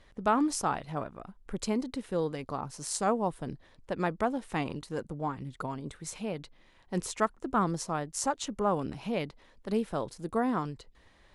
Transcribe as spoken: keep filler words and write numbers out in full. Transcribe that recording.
The Barmecide, however, pretended to fill their glasses so often that my brother feigned that the wine had gone into his head, and struck the Barmecide such a blow on the head that he fell to the ground.